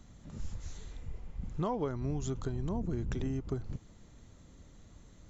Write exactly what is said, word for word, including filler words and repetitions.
новая музыка и новые клипы